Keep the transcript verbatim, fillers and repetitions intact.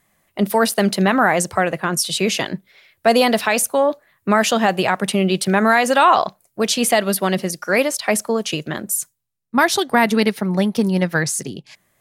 and forced them to memorize a part of the Constitution. By the end of high school, Marshall had the opportunity to memorize it all, which he said was one of his greatest high school achievements. Marshall graduated from Lincoln University.